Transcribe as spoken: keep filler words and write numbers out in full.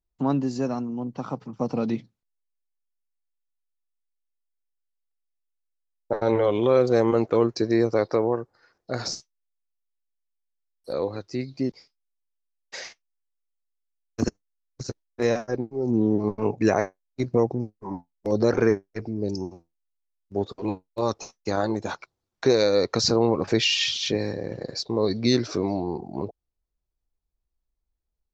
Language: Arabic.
مهندس زياد عن المنتخب في الفترة دي؟ يعني والله زي ما انت قلت دي تعتبر احسن او هتيجي يعني من لعيب موجود، مدرب من بطولات يعني تحقيق كأس الأمم. مفيش آه، اسمه جيل في